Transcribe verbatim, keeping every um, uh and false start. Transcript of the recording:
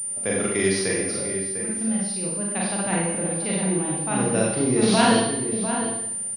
Pentru că e esența. Mulțumesc și eu. Văd că așa tare strălucești, nu mai fac. Da, tu ești. Te văd, te văd.